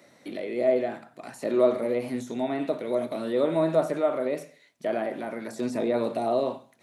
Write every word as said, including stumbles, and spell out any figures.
y la idea era hacerlo al revés en su momento, pero bueno, cuando llegó el momento de hacerlo al revés, ya la, la relación se había agotado